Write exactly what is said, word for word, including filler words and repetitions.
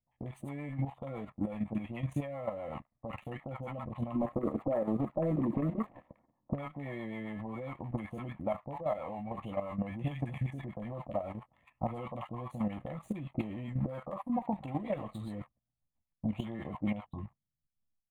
estoy en busca de la inteligencia perfecta, ser la persona más perfecta, de ser tan inteligente. Creo que poder utilizar la poca o mucho la medida de inteligencia que tengo para hacer otras cosas en mi casa y que y de todas formas contribuye a la sociedad. No sé qué opinas tú.